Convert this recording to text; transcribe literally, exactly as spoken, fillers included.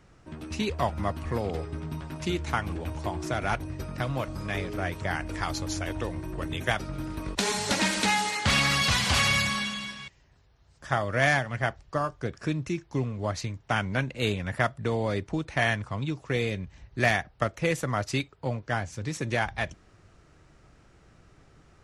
ที่ออกมาโผล่ที่ทางหลวงของสหรัฐทั้งหมดในรายการข่าวสดสายตรงวันนี้ครับข่าวแรกนะครับก็เกิดขึ้นที่กรุงวอชิงตันนั่นเองนะครับโดยผู้แทนของยูเครนและประเทศสมาชิกองค์การสนธิสัญญาแอต